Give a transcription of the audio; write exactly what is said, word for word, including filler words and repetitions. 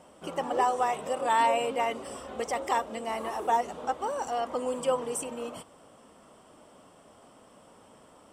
Kita melawat gerai dan bercakap dengan apa pengunjung di sini.